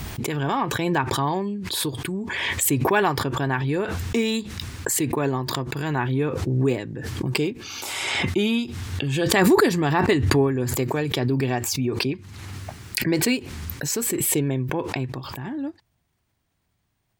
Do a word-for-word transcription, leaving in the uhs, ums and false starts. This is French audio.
Il était vraiment en train d'apprendre, surtout, c'est quoi l'entrepreneuriat et c'est quoi l'entrepreneuriat web, OK? Et je t'avoue que je me rappelle pas, là, c'était quoi le cadeau gratuit, OK? Mais tu sais, ça, c'est, c'est même pas important, là.